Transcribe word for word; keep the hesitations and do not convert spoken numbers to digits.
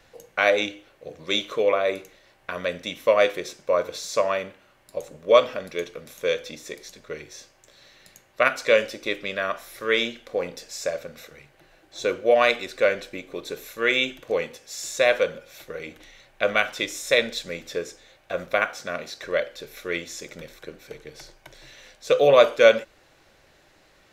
A or recall A, and then divide this by the sine of one hundred thirty-six degrees. That's going to give me now three point seven three. So y is going to be equal to three point seven three, and that is centimetres, and that now is correct to three significant figures. So all I've done